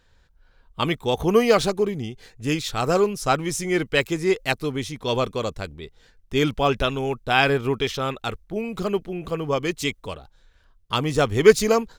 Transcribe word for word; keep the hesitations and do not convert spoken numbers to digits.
আমি কখনোই আশা করিনি যে এই সাধারণ সার্ভিসিংয়ের প্যাকেজে এত বেশি কভার করা থাকবে, তেল পাল্টানো, টায়ারের রোটেশন আর পুঙ্খানুপুঙ্খানুভাবে চেক করা। আমি যা ভেবেছিলাম